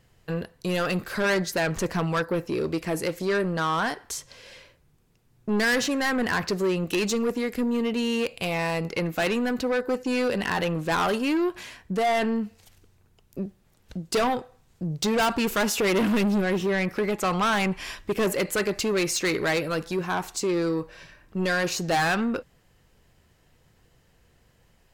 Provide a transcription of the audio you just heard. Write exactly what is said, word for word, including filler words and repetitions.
and, you know, encourage them to come work with you. Because if you're not nourishing them and actively engaging with your community and inviting them to work with you and adding value, then don't do not be frustrated when you are hearing crickets online, because it's like a two-way street, right? Like, you have to nourish them